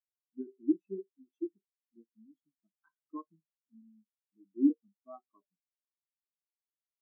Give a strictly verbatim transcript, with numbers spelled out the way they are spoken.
De polysje ûndersiket de fermissing fan acht katten en de dead fan twa katten.